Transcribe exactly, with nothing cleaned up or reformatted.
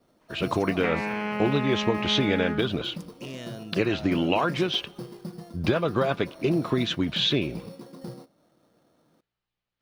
according to Olivia spoke to C N N Business. It is the largest demographic increase we've seen